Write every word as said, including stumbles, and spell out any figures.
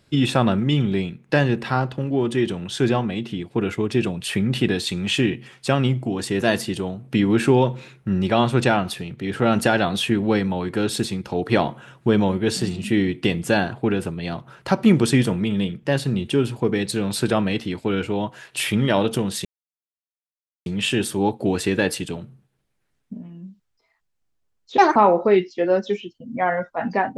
意义上的命令，但是它通过这种社交媒体或者说这种群体的形式，将你裹挟在其中。比如说，嗯，你刚刚说家长群，比如说让家长去为某一个事情投票，为某一个事情去点赞或者怎么样，它并不是一种命令，但是你就是会被这种社交媒体或者说群聊的这种形形式所裹挟在其中。嗯，这样的话我会觉得就是挺让人反感的。